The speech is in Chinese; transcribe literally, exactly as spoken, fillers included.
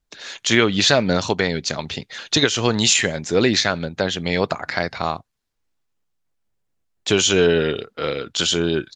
只有一扇门后边有奖品，这个时候你选择了一扇门，但是没有打开它，就是呃，这是